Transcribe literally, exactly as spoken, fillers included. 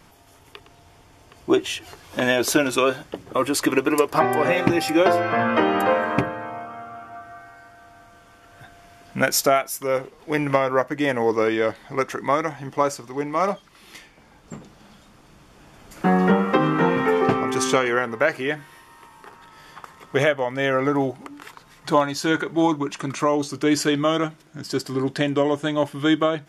which, and now as soon as I, I'll just give it a bit of a pump by hand, there she goes. And that starts the wind motor up again, or the uh, electric motor in place of the wind motor. I'll just show you around the back here. We have on there a little tiny circuit board which controls the D C motor. It's just a little ten dollar thing off of eBay.